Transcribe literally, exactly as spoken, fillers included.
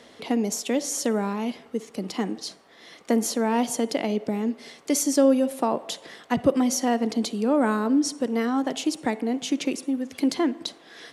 her mistress Sarai with contempt. Then Sarai said to Abram, "This is all your fault. I put my servant into your arms, but now that she's pregnant, she treats me with contempt."